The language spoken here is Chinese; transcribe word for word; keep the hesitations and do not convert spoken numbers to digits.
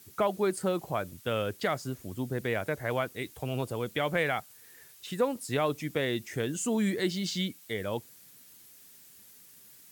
高规车款的驾驶辅助配备啊，在台湾哎，统统都成为标配啦。其中只要具备全速域 A C C L